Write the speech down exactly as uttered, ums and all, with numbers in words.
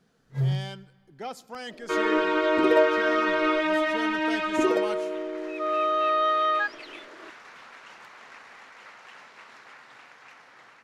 And Gus Frank is here. Chairman, Mister Chairman, thank you so much.